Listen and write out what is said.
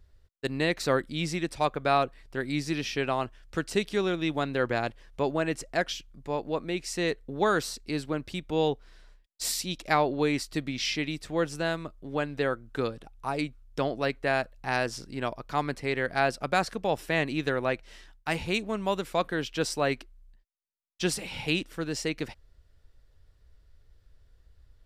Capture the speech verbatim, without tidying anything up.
The Knicks are easy to talk about. They're easy to shit on, particularly when they're bad. But when it's extra, but what makes it worse is when people seek out ways to be shitty towards them when they're good. I don't like that as, you know, a commentator, as a basketball fan either. Like, I hate when motherfuckers just like just hate for the sake of